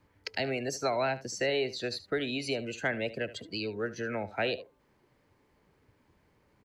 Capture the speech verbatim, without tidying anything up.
I mean, this is all I have to say. It's just pretty easy. I'm just trying to make it up to the original height.